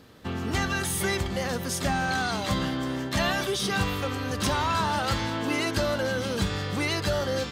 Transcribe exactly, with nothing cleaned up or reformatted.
Never sleep, never stop. Every shot from the top.